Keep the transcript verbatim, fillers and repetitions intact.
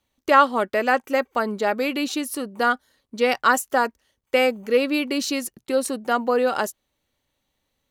त्या हॉटेलांतले पंजाबी डिशीज सुद्दां जे आसतात ते ग्रेवी डिशीज त्यो सुद्दां बऱ्यो आस